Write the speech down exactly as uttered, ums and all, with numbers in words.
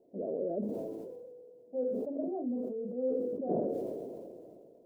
Is that weird? Wait, somebody on the Bluebird said